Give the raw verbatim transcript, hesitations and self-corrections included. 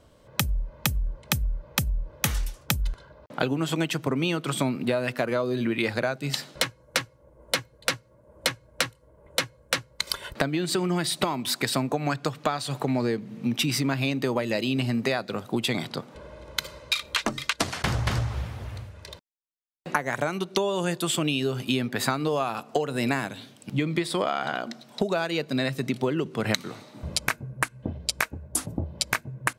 Algunos son hechos por mí, otros son ya descargados de librerías gratis. También usé unos stomps, que son como estos pasos como de muchísima gente o bailarines en teatro. Escuchen esto. Agarrando todos estos sonidos y empezando a ordenar, yo empiezo a jugar y a tener este tipo de loop, por ejemplo.